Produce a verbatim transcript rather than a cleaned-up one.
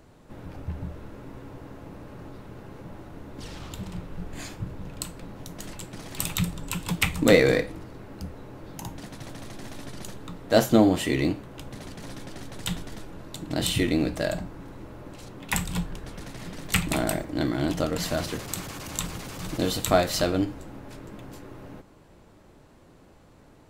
Wait, wait. That's normal shooting. That's shooting with that. Alright, never mind. I thought it was faster. There's a five seven.